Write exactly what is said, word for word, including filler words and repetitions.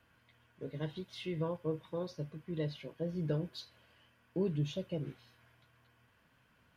Le graphique suivant reprend sa population résidente au de chaque année.